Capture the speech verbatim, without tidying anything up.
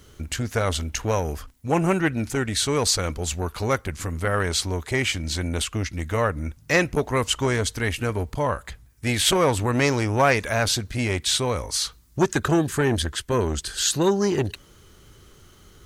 In two thousand twelve, one hundred thirty soil samples were collected from various locations in Neskushny Garden and Pokrovskoye Streshnevo Park. These soils were mainly light acid pH soils. With the comb frames exposed, slowly and